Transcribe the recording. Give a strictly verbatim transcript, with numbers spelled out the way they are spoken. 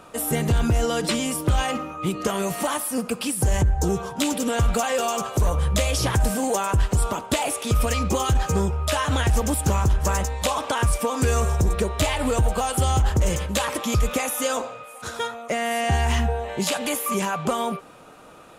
Sendo a melodia style, então eu faço o que eu quiser. O mundo não é uma gaiola, vou deixar tu voar. Os papéis que forem embora, nunca mais vou buscar. Vai voltar se for meu, o que eu quero eu vou gozar. É, gata que quer seu. É, joga esse rabão.